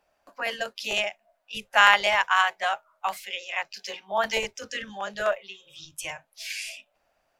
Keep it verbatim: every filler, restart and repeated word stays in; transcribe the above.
quello che Italia ha da offrire a tutto il mondo e tutto il mondo li invidia.